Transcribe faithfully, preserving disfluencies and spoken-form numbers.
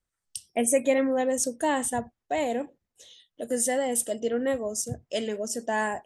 Él se quiere mudar de su casa, pero lo que sucede es que él tiene un negocio, el negocio está